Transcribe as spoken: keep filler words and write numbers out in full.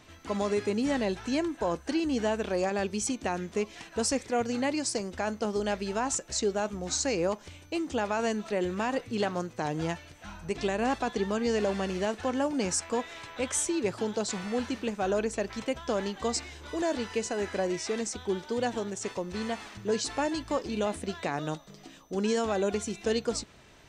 Como detenida en el tiempo, Trinidad regala al visitante los extraordinarios encantos de una vivaz ciudad-museo enclavada entre el mar y la montaña. Declarada Patrimonio de la Humanidad por la UNESCO, exhibe junto a sus múltiples valores arquitectónicos una riqueza de tradiciones y culturas donde se combina lo hispánico y lo africano. Unido a valores históricos